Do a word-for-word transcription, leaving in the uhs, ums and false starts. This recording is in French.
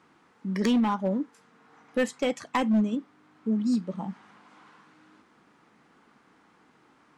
gris-marron, peuvent être adnées ou libres.